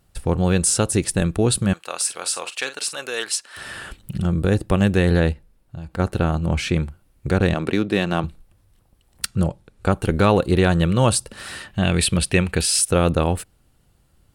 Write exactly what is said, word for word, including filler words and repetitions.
Formula viens sacīkstiem posmiem tās ir vesels četras nedēļas, bet pa nedēļai katrā no šīm garajām brīvdienām no katra gala ir jāņem nost, vismaz tiem, kas strādā